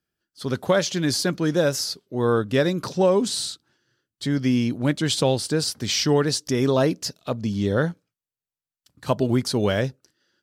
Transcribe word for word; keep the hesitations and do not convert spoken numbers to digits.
So the question is simply this. We're getting close to the winter solstice, the shortest daylight of the year, a couple weeks away.